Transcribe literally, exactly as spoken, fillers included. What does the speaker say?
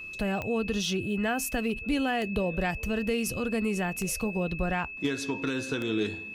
Stoja održi i nastavi bila je dobra, tvrde iz organizacijskog odbora. Jer smo predstavili